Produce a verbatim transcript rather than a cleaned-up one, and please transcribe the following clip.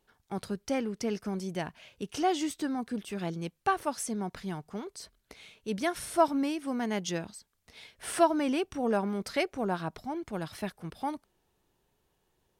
entre tel ou tel candidat et que l'ajustement culturel n'est pas forcément pris en compte, eh bien formez vos managers. Formez-les pour leur montrer, pour leur apprendre, pour leur faire comprendre